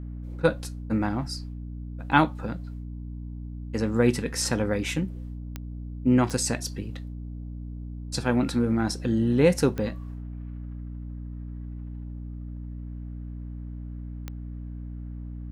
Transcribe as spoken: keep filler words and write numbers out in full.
put the mouse, the output is a rate of acceleration, not a set speed. So if I want to move the mouse a little bit,